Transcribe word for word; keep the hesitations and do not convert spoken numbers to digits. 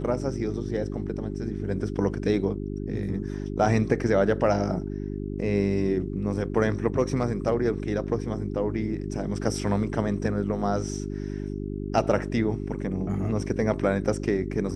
razas y dos sociedades completamente diferentes, por lo que te digo. Eh, la gente que se vaya para, eh, no sé, por ejemplo, Próxima Centauri, aunque ir a Próxima Centauri sabemos que astronómicamente no es lo más atractivo, porque no, no es que tenga planetas que, que nos